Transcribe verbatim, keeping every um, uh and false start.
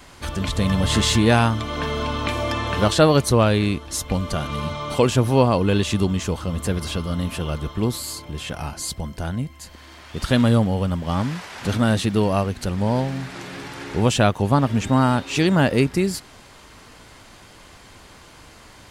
ליכטנשטיין עם השישייה, ועכשיו הרצועה היא ספונטני. כל שבוע עולה לשידור מישהו אחר מצוות השדרנים של רדיו פלוס לשעה ספונטנית. איתכם היום אורן אמרם, טכנאי השידור אריק תלמור, ובשעה הקרובה אנחנו נשמע שירים מה-שמונים,